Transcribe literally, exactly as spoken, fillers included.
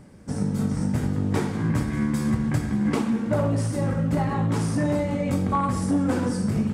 Though you're staring down the same monster as me.